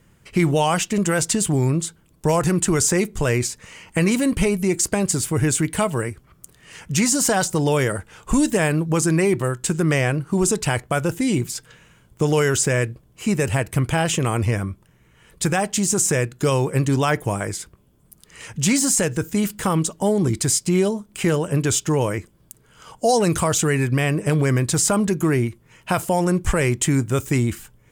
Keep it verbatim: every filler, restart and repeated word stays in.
He washed and dressed his wounds, brought him to a safe place, and even paid the expenses for his recovery. Jesus asked the lawyer, "Who then was a neighbor to the man who was attacked by the thieves?" The lawyer said, "He that had compassion on him." To that Jesus said, "Go and do likewise." Jesus said the thief comes only to steal, kill, and destroy. All incarcerated men and women, to some degree, have fallen prey to the thief.